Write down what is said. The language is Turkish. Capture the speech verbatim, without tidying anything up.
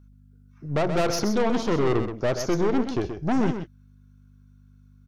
Ben dersimde onu soruyorum. Derste diyorum ki bu